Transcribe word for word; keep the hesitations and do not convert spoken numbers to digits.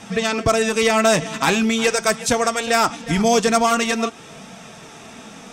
ഞാൻ പറയുകയാണ്, അൽമീയത കച്ചവടമല്ല, വിമോചനമാണ് എന്ന്